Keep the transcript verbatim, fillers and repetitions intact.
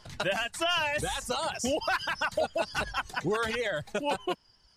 That's us. That's us. Wow. We're here.